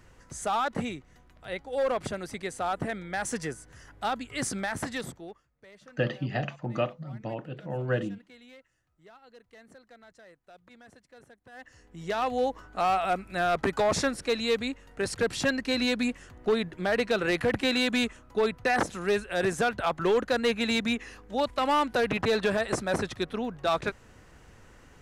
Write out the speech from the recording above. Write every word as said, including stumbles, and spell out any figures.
साथ ही एक और ऑप्शन उसी के साथ है मैसेजेस। अब इस मैसेजेस को patient that he had forgotten about it already के लिए या अगर कैंसिल करना चाहे तब भी मैसेज कर सकता है, या वो प्रिकॉशंस के लिए भी, प्रिस्क्रिप्शन के लिए भी, कोई मेडिकल रिकॉर्ड के लिए भी, कोई टेस्ट रिजल्ट अपलोड करने के लिए भी, वो तमाम तर डिटेल जो है इस मैसेज के थ्रू डॉक्टर